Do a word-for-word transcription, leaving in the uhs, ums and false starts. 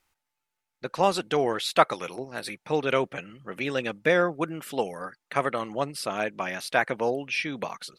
The closet door stuck a little as he pulled it open, revealing a bare wooden floor covered on one side by a stack of old shoe boxes.